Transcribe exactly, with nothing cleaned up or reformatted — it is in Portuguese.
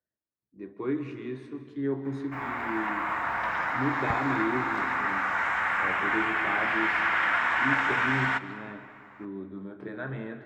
Depois disso que eu consegui mudar mesmo, assim, eh, ter resultados intensos, né, do do meu treinamento.